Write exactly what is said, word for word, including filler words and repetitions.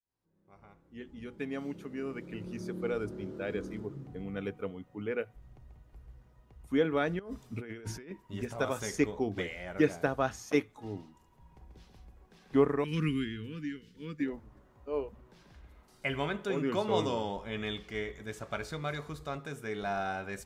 Ajá. Y, y yo tenía mucho miedo de que el Gis se fuera a despintar y así, porque tengo una letra muy culera. Fui al baño, regresé y, y ya estaba, estaba seco, güey. Ya estaba seco. Qué horror, güey. Odio, odio. Oh. El momento odio incómodo el en el que desapareció Mario justo antes de la despedida